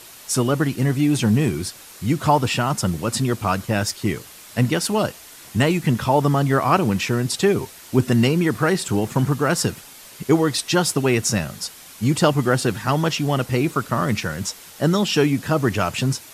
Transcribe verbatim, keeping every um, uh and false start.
Celebrity interviews or news, you call the shots on what's in your podcast queue. And guess what? Now you can call them on your auto insurance too, with the Name Your Price tool from Progressive. It works just the way it sounds. You tell Progressive how much you want to pay for car insurance, and they'll show you coverage options